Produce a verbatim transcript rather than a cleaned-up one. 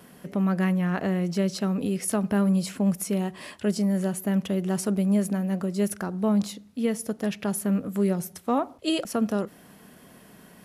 pomagania dzieciom i chcą pełnić funkcję rodziny zastępczej dla sobie nieznanego dziecka, bądź jest to też czasem wujostwo i są to